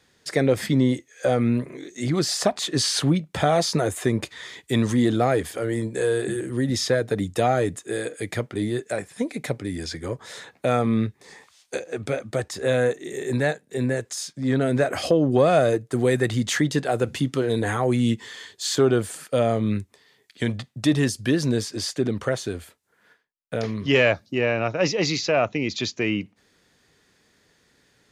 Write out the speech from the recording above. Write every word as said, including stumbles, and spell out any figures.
Gandolfini, um, he was such a sweet person, I think, in real life. I mean, uh, really sad that he died uh, a couple of years, I think a couple of years ago. Um, uh, but but uh, in that in that you know in that whole world, the way that he treated other people and how he sort of um, you know did his business is still impressive. Um, yeah, yeah. And as, as you say, I think it's just the.